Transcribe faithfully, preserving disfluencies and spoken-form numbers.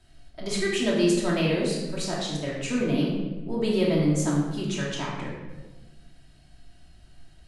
A description of these tornadoes, for such is their true name, will be given in some future chapter.